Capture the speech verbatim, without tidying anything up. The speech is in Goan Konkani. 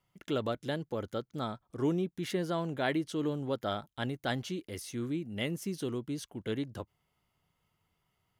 क्लबांतल्यान परततना रोनी पिशें जावन गाडी चलोवन वता आनी तांची एसयूव्ही नॅन्सी चलोवपी स्कूटरीक धप